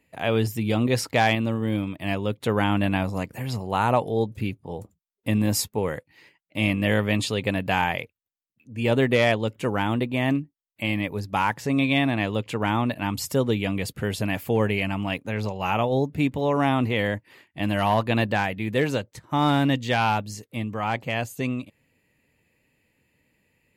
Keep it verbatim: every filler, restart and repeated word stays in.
I was the youngest guy in the room, and I looked around and I was like, there's a lot of old people in this sport, and they're eventually going to die. The other day I looked around again, and it was boxing again, and I looked around, and I'm still the youngest person at forty, and I'm like, there's a lot of old people around here, and they're all going to die. Dude, there's a ton of jobs in broadcasting.